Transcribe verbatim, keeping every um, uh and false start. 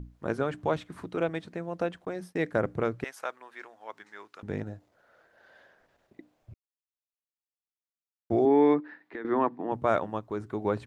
Mas é um esporte que futuramente eu tenho vontade de conhecer, cara. Pra quem sabe não vira um hobby meu também, né? Pô, quer ver uma, uma, pa- uma coisa que eu gosto de